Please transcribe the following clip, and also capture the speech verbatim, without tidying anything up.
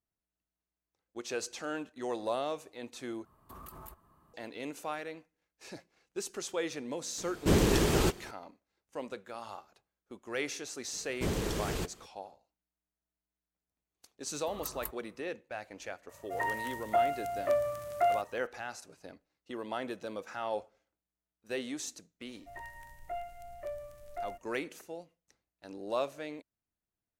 which has turned your love into and infighting, this persuasion most certainly did not come from the God who graciously saved you by his call. This is almost like what he did back in chapter four when he reminded them about their past with him. He reminded them of how they used to be, how grateful and loving